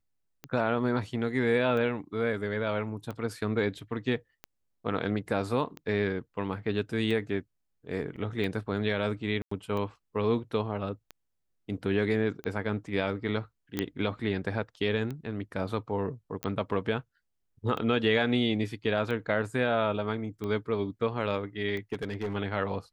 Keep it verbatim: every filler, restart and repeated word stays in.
Claro, me imagino que debe haber, debe, debe de haber mucha presión, de hecho, porque, bueno, en mi caso, eh, por más que yo te diga que eh, los clientes pueden llegar a adquirir muchos productos, ¿verdad? Intuyo que esa cantidad que los, cli- los clientes adquieren, en mi caso, por, por cuenta propia, no, no llega ni, ni siquiera a acercarse a la magnitud de productos, ¿verdad? Que, que tenés que manejar vos.